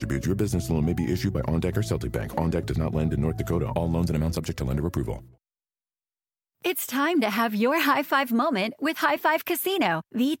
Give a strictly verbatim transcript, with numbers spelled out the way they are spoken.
To be your business loan may be issued by OnDeck or Celtic Bank. OnDeck does not lend in North Dakota. All loans and amounts subject to lender approval. It's time to have your high five moment with High Five Casino, the